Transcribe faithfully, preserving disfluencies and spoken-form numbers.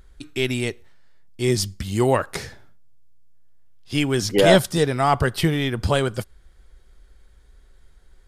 Idiot is Bjork. He was yeah. gifted an opportunity to play with the